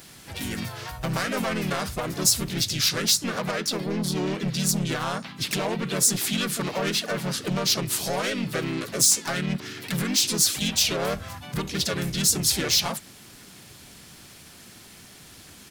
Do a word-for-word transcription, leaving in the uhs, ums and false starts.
gehen. Meiner Meinung nach waren das wirklich die schwächsten Erweiterungen so in diesem Jahr. Ich glaube, dass sich viele von euch einfach immer schon freuen, wenn es ein gewünschtes Feature wirklich dann in D Sims vier schafft.